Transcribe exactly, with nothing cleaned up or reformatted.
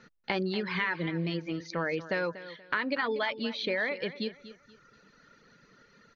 and you have an amazing story. So I'm going to let you share it if you